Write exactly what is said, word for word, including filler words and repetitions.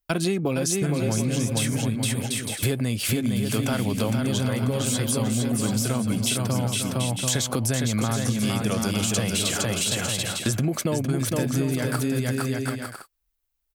Bardziej bolesne w moim życiu. W jednej chwili dotarło do mnie, że najgorsze, co mógłbym zrobić, to, to przeszkodzenie magii w jej drodze do szczęścia. Zdmuchnąłbym wtedy jak, jak, jak, jak